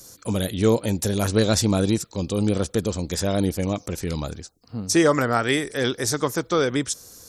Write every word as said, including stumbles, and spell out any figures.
Hombre, yo entre Las Vegas y Madrid, con todos mis respetos, aunque se hagan IFEMA, prefiero Madrid. Sí, hombre, Madrid el, es el concepto de V I Ps